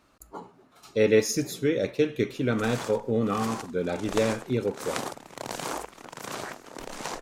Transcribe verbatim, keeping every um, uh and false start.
Elle est située à quelques kilomètres au nord de la rivière Iroquois.